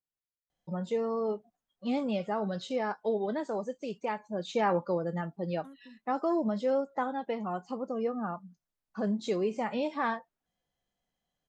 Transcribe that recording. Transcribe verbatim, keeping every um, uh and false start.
我们就因为你也知道我们去啊，我、我那时候我是自己驾车去啊，我跟我的男朋友，嗯然后过后我们就到那边哈，差不多用了很久一下，因为他